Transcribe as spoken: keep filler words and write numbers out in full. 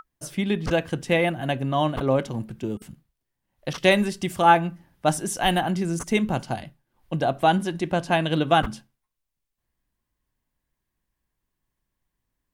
dass viele dieser Kriterien einer genauen Erläuterung bedürfen. Es stellen sich die Fragen, was ist eine Antisystempartei und ab wann sind die Parteien relevant?